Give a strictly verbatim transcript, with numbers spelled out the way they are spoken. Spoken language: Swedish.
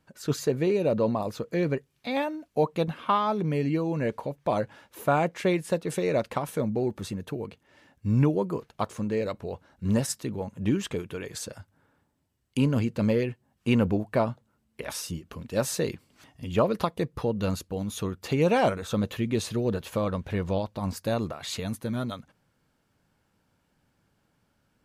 så serverar de alltså över en och en halv miljoner koppar Fairtrade-certifierat kaffe ombord på sina tåg. Något att fundera på nästa gång du ska ut och resa. In och hitta mer, in och boka S J punkt se. Jag vill tacka poddens sponsor T R R som är trygghetsrådet för de privatanställda tjänstemännen.